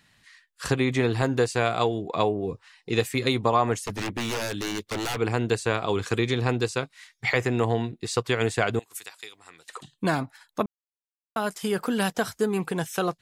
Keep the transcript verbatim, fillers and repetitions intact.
خريجين الهندسة أو أو إذا في أي برامج تدريبية لطلاب الهندسة أو لخريجين الهندسة بحيث أنهم يستطيعون يساعدونكم في تحقيق مهمتكم. نعم، طبعا هي كلها تخدم يمكن الثلاث